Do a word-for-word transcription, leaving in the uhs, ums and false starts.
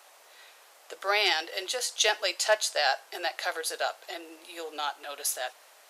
the brand and just gently touch that, and that covers it up, and you'll not notice that.